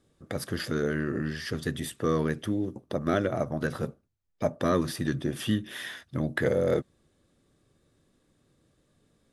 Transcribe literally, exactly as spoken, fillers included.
parce que je, je faisais du sport et tout, pas mal, avant d'être papa aussi de deux filles. Donc, euh,